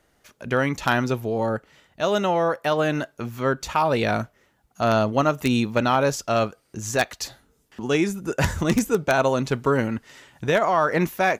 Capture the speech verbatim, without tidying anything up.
During times of war, Eleanor Ellen Vertalia, uh, one of the Venatus of Zecht, lays the, lays the battle into Brunn. There are, in fact,